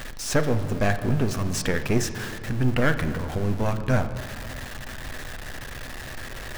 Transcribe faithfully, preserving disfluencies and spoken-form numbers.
Several of the back windows on the staircase had been darkened or wholly blocked up.